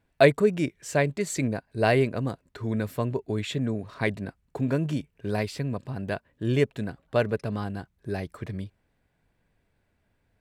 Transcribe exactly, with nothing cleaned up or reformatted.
ꯑꯩꯈꯣꯏꯒꯤ ꯁꯥꯏꯟꯇꯤꯁꯠꯁꯤꯡꯅ ꯂꯥꯌꯦꯡ ꯑꯃ ꯊꯨꯅ ꯐꯪꯕ ꯑꯣꯏꯁꯅꯨ ꯍꯥꯏꯗꯨꯅ ꯈꯨꯡꯒꯪꯒꯤ ꯂꯥꯏꯁꯪ ꯃꯄꯥꯟꯗ ꯂꯦꯞꯇꯨꯅ ꯄꯥꯔꯕꯇꯥꯝꯃꯥꯅ ꯂꯥꯏ ꯈꯨꯔꯝꯃꯤ꯫